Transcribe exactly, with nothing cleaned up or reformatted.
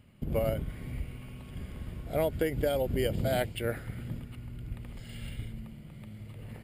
but I don't think that'll be a factor.